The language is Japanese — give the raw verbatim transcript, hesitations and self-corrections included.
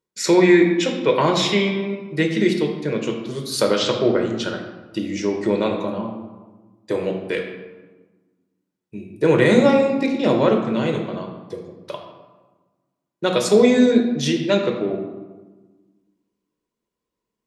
そういうちょっと安心できる人っていうのをちょっとずつ探した方がいいんじゃないっていう状況なのかなって思って。うん、でも恋愛運的には悪くないのかなって思った。なんかそういうじなんかこう